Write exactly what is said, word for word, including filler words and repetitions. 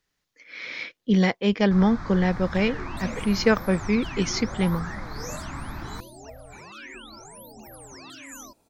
Il a également collaboré à plusieurs revues et suppléments.